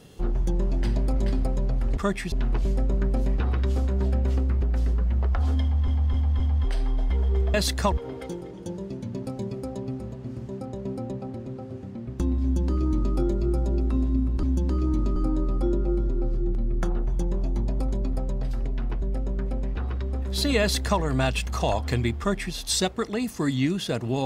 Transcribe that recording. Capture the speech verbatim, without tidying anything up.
Purchase. S color. C S color-matched caulk can be purchased separately for use at Walmart.